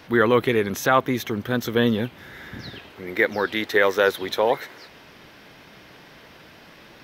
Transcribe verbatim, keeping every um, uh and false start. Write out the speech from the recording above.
We are located in southeastern Pennsylvania. We can get more details as we talk.